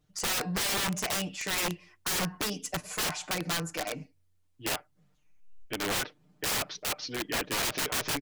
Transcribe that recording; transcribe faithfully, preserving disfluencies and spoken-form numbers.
to roll into Aintree and beat a fresh Brave Man's game. Yeah, in a word, yeah, absolutely, I do. I think I think